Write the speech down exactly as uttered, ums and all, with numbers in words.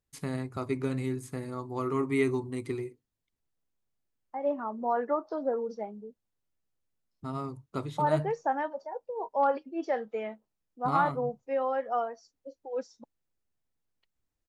हैं, काफी gun hills हैं और मॉल रोड भी है घूमने के लिए। अरे हाँ, मॉल रोड तो जरूर जाएंगे। हाँ, काफी और सुना है। अगर समय बचा तो ओली भी चलते हैं। वहाँ हाँ, रोपवे और स्पोर्ट्स।